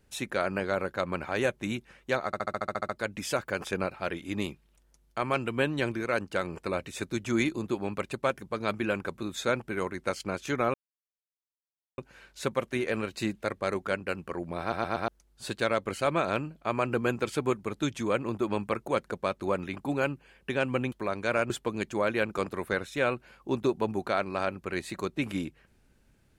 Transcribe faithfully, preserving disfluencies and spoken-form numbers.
jika negara akan menghayati yang akan disahkan Senat hari ini. Amandemen yang dirancang telah disetujui untuk mempercepat pengambilan keputusan prioritas nasional seperti energi terbarukan dan perumahan. Secara bersamaan, amandemen tersebut bertujuan untuk memperkuat kepatuhan lingkungan dengan meningkatkan pelanggaran pengecualian kontroversial untuk pembukaan lahan berisiko tinggi